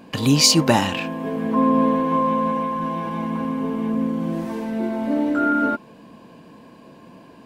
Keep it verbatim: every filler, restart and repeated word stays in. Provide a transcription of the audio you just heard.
Elise Hubert.